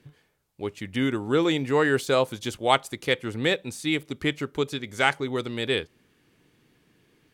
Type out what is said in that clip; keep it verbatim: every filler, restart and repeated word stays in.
What you do to really enjoy yourself is just watch the catcher's mitt and see if the pitcher puts it exactly where the mitt is.